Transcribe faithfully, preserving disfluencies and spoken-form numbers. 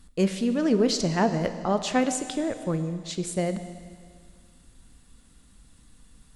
"If you really wish to have it, I'll try to secure it for you," she said.